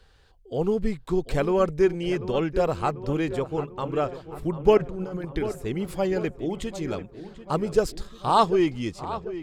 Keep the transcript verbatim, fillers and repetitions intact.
অনভিজ্ঞ খেলোয়াড়দের নিয়ে দলটার হাত ধরে যখন আমরা ফুটবল টুর্নামেন্টের সেমিফাইনালে পৌঁছেছিলাম, আমি জাস্ট হাঁ হয়ে গিয়েছিলাম।